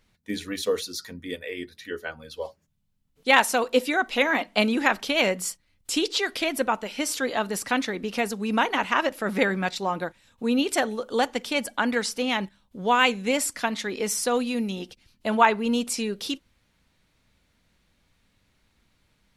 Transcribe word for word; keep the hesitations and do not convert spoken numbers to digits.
these resources can be an aid to your family as well. Yeah. So if you're a parent and you have kids, teach your kids about the history of this country, because we might not have it for very much longer. We need to l- let the kids understand why this country is so unique and why we need to keep